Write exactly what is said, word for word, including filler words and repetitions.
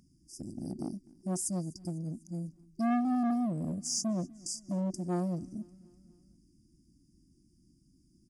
said Eddie, who said gallantly. Only an arrow shoots into the air.